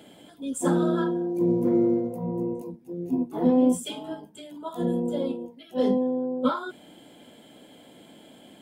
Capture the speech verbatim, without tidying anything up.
你走了，你幸福的梦的